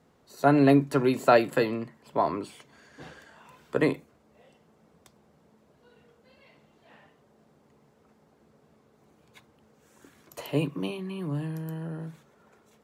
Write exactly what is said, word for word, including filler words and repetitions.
Send link to recycling swamps. But it... Take me anywhere.